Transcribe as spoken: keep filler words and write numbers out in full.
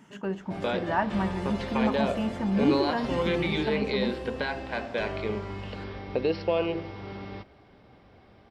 as coisas com facilidade, mas a gente cria uma consciência muito grande. And the last one we're going to be using is the backpack vacuum. Now this one